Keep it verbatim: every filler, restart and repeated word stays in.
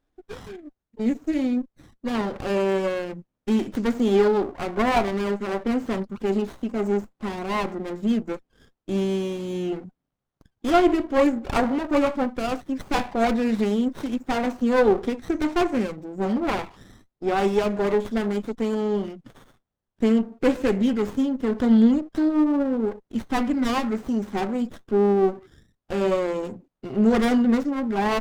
Enfim. Não, é. E, tipo assim, eu agora, né, eu tava pensando, porque a gente fica às vezes parado na vida e. E aí depois alguma coisa acontece que sacode a gente e fala assim, ô, o que que você tá fazendo? Vamos lá. E aí agora, ultimamente, eu tenho, tenho percebido, assim, que eu tô muito estagnada, assim, sabe? Tipo, é, morando no mesmo lugar,